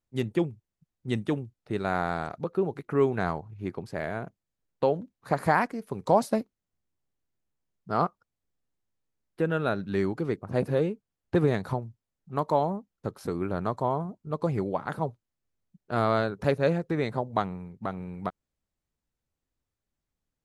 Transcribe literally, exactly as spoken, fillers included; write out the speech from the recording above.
nhìn chung nhìn chung thì là bất cứ một cái crew nào thì cũng sẽ tốn khá khá cái phần cost đấy. Đó. Cho nên là liệu cái việc mà thay thế tiếp viên hàng không nó có thật sự là nó có nó có hiệu quả không? À, thay thế tiếp viên hàng không bằng bằng bằng